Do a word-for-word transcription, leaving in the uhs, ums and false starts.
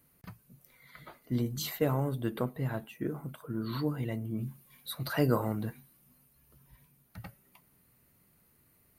Les différences de température entre le jour et la nuit sont très grandes.